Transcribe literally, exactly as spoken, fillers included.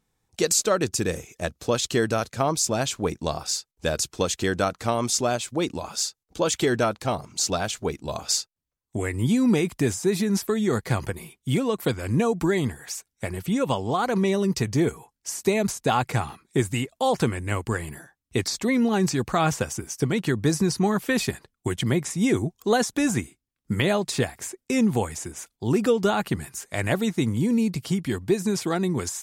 Get started today at plushcare.com slash weight loss. That's plushcare.com slash weight loss. plushcare.com slash weight loss. When you make decisions for your company, you look for the no-brainers. And if you have a lot of mailing to do, Stamps dot com is the ultimate no-brainer. It streamlines your processes to make your business more efficient, which makes you less busy. Mail checks, invoices, legal documents, and everything you need to keep your business running with